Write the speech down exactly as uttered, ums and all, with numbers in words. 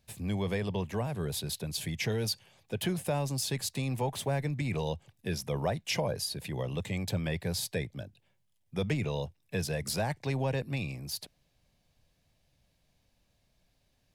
With new available driver assistance features, the two thousand sixteen Volkswagen Beetle is the right choice if you are looking to make a statement. The Beetle is exactly what it means to